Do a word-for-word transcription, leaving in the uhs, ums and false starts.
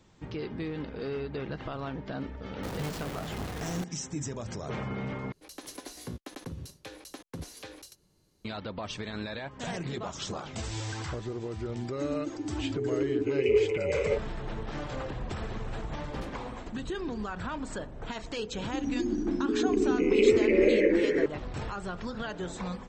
Bugün e, dövlət parlamentdən e, hesablaşmaq. Ən isti debatlar. Dünyada baş verənlərə fərqli baxışlar. Azərbaycanda ictimai rəy işləri. Bütün bunlar hamısı həftə içi hər gün axşam saat beşdən yeddiyə qədər Azadlıq Radyosunun